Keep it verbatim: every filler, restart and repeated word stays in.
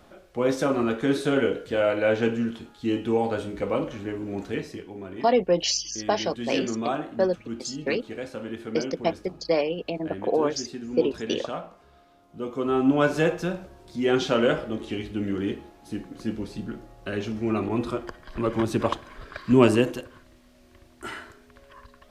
Pour l'instant, on n'en a qu'un seul qui a l'âge adulte, qui est dehors dans une cabane, que je vais vous montrer, c'est au Malais. Potty Bridge's special place in Philippine history is depicted today in the Bacoor's city field. Donc on a Noisette qui est en chaleur, donc qui risque de miauler, c'est possible. Allez, je vous la montre. On va commencer par Noisette.